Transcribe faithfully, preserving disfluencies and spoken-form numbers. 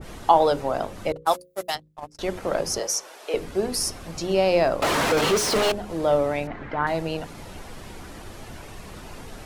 Olive oil. It helps prevent osteoporosis. It boosts D A O, the histamine-lowering diamine